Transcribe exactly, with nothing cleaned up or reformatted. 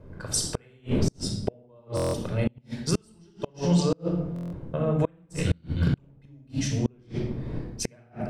такъв спрей с бомба, с отстранение, за да служат точно за а, военни цели, като биологично оръжие. Сега,